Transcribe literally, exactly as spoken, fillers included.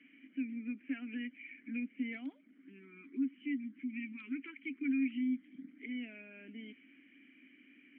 Vous observez l'océan. Euh, au sud, vous pouvez voir le parc écologique et euh, les...